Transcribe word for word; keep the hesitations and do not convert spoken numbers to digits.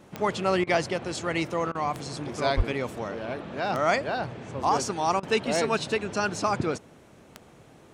Support another, you guys get this ready, throw it in our offices, and we'll exactly. throw up a video for it. Yeah. yeah. All right? Yeah. Awesome, good. Autumn. Thank you Thanks. so much for taking the time to talk to us.